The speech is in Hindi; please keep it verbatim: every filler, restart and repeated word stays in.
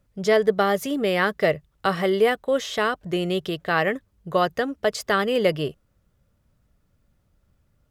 जल्दबाज़ी में आकर, अहल्या को शाप देने के कारण, गौतम पछताने लगे